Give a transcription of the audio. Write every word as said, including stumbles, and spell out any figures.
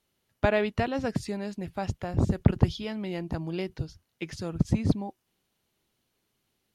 Para evitar las acciones nefastas se protegían mediante amuletos, exorcismo